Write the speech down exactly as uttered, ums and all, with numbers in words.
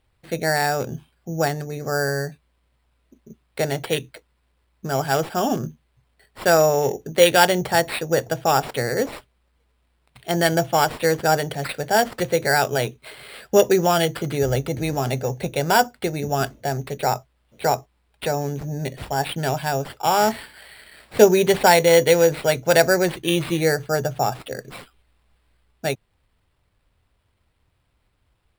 figure out when we were going to take Millhouse home. So they got in touch with the Fosters, and then the Fosters got in touch with us to figure out, like, what we wanted to do. Like, did we want to go pick him up? Do we want them to drop drop Jones slash Millhouse off? So we decided it was, like, whatever was easier for the Fosters.